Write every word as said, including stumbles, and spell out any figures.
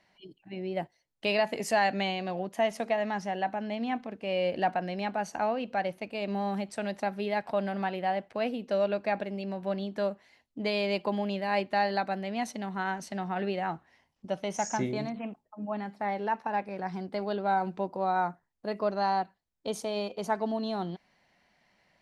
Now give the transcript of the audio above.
Sí, mi vida. Qué gracia, o sea, me, me gusta eso que además sea en la pandemia, porque la pandemia ha pasado y parece que hemos hecho nuestras vidas con normalidad después y todo lo que aprendimos bonito de, de comunidad y tal en la pandemia se nos ha, se nos ha olvidado. Entonces esas canciones Sí, siempre son buenas traerlas para que la gente vuelva un poco a recordar ese, esa comunión, ¿no?